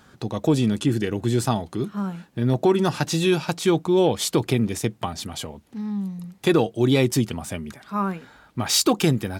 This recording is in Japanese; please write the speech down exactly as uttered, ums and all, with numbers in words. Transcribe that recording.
とか個人の寄付でろくじゅうさんおく、はい、で残りのはちじゅうはちおくを市と県で折半しましょう、うん、けど折り合いついてませんみたいな、はい、まあ、市と県ってな